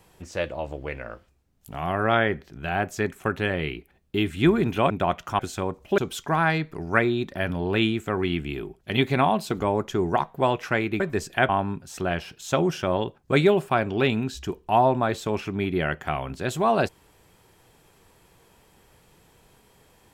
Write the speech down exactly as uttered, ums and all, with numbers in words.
instead of a winner. All right, that's it for today. If you enjoyed the episode, please subscribe, rate, and leave a review. And you can also go to rockwell trading dot com slash social, where you'll find links to all my social media accounts, as well as